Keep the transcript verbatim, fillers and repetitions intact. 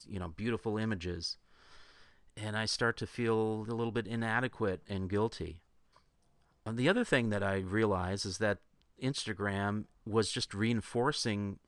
you know, beautiful images. And I start to feel a little bit inadequate and guilty. And the other thing that I realized is that Instagram was just reinforcing